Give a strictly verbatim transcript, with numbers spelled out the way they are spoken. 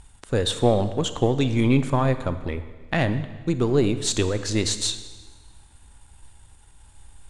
First formed was called the Union Fire Company, and, we believe, still exists.